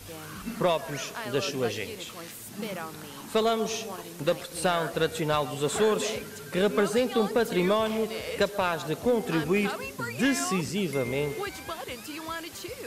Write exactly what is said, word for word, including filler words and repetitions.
próprios das suas gentes. Falamos da produção tradicional dos Açores, que representa um património capaz de contribuir decisivamente